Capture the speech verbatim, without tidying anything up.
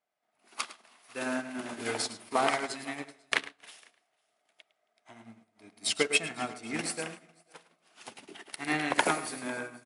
Then uh, there are some flyers in it, and the description, how to use them. And then it comes in a